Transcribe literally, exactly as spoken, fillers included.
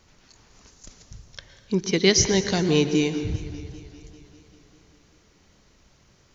интересные комедии